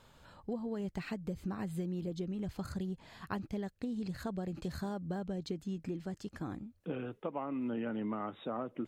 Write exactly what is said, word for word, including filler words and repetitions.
وهو يتحدث مع الزميلة جميلة فخري عن تلقيه لخبر انتخاب بابا جديد للفاتيكان. طبعا يعني مع ساعات